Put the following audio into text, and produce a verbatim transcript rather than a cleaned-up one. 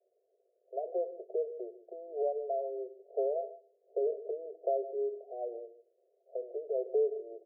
Number frequency T one nine four seven three five eight I S and date of birth is